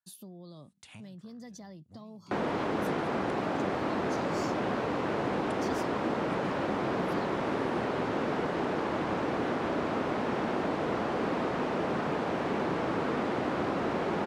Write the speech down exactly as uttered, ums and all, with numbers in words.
缩了，每天在家里都很其实